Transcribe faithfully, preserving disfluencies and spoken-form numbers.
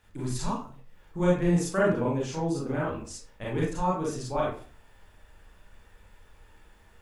It was Todd, who had been his friend among the trolls of the mountains, and with Todd was his wife.